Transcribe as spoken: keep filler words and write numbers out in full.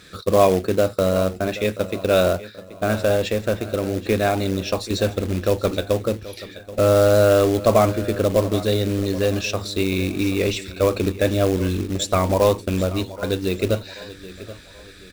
اختراع وكده ف... فأنا شايفها فكرة فأنا شايفها فكرة ممكنة، يعني إن الشخص يسافر من كوكب لكوكب. آه وطبعا في فكرة برضو زي إن زي إن الشخص ي- يعيش في الكواكب التانية والمستعمرات في المريخ وحاجات زي كده.